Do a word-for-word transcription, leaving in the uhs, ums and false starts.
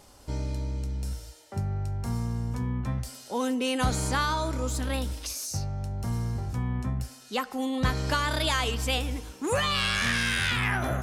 Un dinosaurus Rex. Ja kun mä karjaisen,